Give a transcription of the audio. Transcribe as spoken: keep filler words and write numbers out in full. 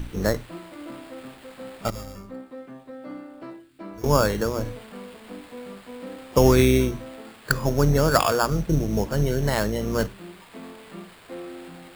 Đấy. Ờ. Đúng rồi, đúng rồi. Tôi không có nhớ rõ lắm cái mùa một nó như thế nào nha, nhưng mà